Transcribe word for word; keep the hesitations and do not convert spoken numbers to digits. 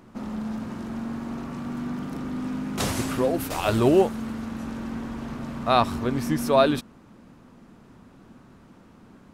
The Grove, hallo? Ach, wenn ich nicht so eilig